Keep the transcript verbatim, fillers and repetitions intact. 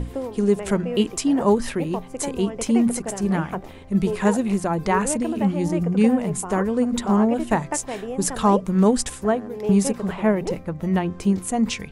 He lived from eighteen oh three to eighteen sixty-nine, and because of his audacity in using new and startling tonal effects, was called the most flagrant musical heretic of the nineteenth century.